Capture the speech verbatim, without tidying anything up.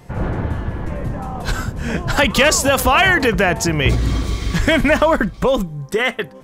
I guess the fire did that to me. And now we're both dead.